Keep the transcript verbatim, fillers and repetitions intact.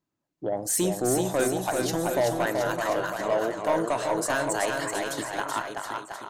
黃師傅去葵涌貨櫃碼頭南路幫個後生仔睇鐵打